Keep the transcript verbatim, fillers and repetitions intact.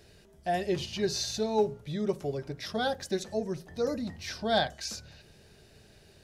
And it's just so beautiful. Like the tracks, there's over thirty tracks.